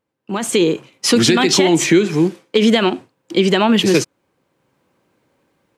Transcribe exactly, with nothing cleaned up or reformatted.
Moi, c'est ce vous qui m'inquiète. Vous êtes éco-anxieuse, vous ? Évidemment, évidemment, mais je me...